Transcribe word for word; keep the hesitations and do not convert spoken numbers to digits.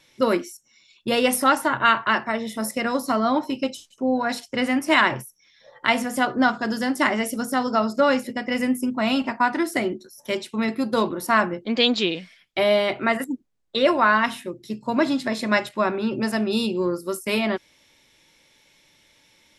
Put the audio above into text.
Dois. E aí é só essa- a, a parte da churrasqueira ou o salão fica, tipo, acho que trezentos reais. Aí se você, não, fica duzentos reais. Aí se você alugar os dois, fica trezentos e cinquenta, quatrocentos, que é tipo meio que o dobro, sabe? Entendi. É, mas assim, eu acho que como a gente vai chamar, tipo, ami- meus amigos, você, né?